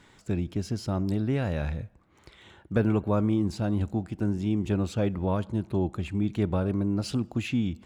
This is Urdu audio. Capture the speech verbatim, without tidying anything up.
اس طریقے سے سامنے لے آیا ہے۔ بین الاقوامی انسانی حقوق کی تنظیم جینوسائیڈ واچ نے تو کشمیر کے بارے میں نسل کشی